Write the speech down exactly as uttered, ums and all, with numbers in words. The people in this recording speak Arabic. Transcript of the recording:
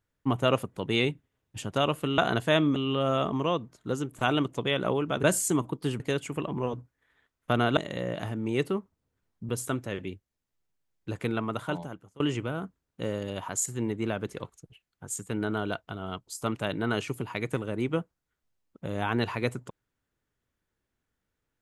ما تعرف الطبيعي مش هتعرف ال- لا انا فاهم الامراض، لازم تتعلم الطبيعي الاول بعد، بس ما كنتش كده تشوف الامراض. فانا لا، آه، اهميته بستمتع بيه. لكن لما دخلت اه. على الباثولوجي بقى، آه، حسيت ان دي لعبتي اكتر. حسيت ان انا لا، انا مستمتع ان انا اشوف الحاجات الغريبة آه، عن الحاجات